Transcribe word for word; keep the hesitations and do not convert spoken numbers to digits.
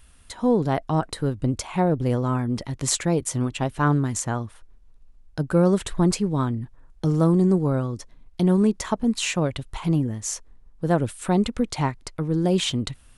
Told I ought to have been terribly alarmed at the straits in which I found myself. A girl of twenty-one, alone in the world, and only twopence short of penniless, without a friend to protect, a relation to